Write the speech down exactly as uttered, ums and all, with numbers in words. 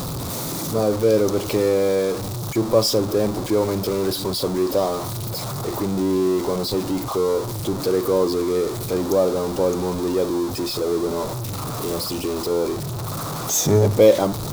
No, è vero, perché più passa il tempo più aumentano le responsabilità e quindi quando sei piccolo tutte le cose che riguardano un po' il mondo degli adulti se la vedono i nostri genitori. Sì. E beh,